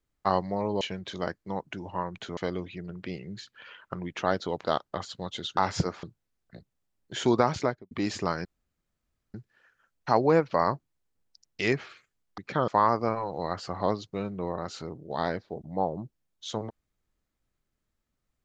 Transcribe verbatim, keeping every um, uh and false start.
our moral option to like not do harm to fellow human beings, and we try to up that as much as we as a, so that's like a baseline. However, if we can, father or as a husband or as a wife or mom, someone